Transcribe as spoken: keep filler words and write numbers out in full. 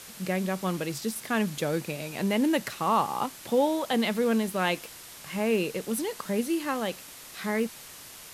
ganged up on, but he's just kind of joking. And then in the car, Paul and everyone is like, hey, it wasn't it crazy how like Harry